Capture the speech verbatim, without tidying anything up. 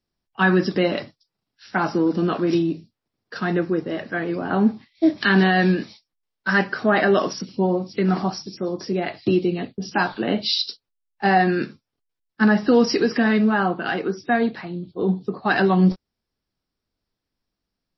I was a bit frazzled and not really kind of with it very well. And um, I had quite a lot of support in the hospital to get feeding established. Um, and I thought it was going well, but it was very painful for quite a long time.